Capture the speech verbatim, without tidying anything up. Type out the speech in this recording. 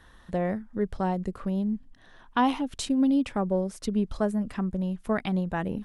"Mother," replied the queen, "I have too many troubles to be pleasant company for anybody.